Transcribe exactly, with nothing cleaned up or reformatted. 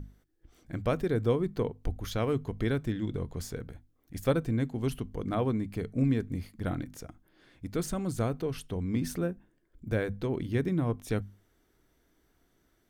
Empati redovito pokušavaju kopirati ljude oko sebe i stvarati neku vrstu pod navodnike umjetnih granica. I to samo zato što misle da je to jedina opcija